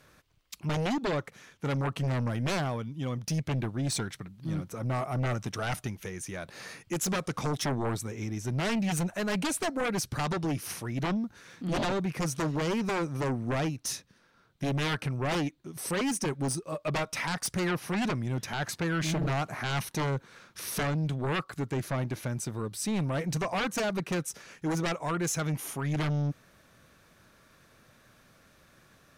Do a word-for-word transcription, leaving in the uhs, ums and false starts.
My new book that I'm working on right now, and you know, I'm deep into research, but you know, it's, I'm not I'm not at the drafting phase yet. It's about the culture wars of the eighties and nineties, and, and I guess that word is probably freedom, you yeah. know, because the way the the right, the American right, phrased it was uh, about taxpayer freedom. You know, taxpayers should not have to fund work that they find offensive or obscene, right? And to the arts advocates, it was about artists having freedom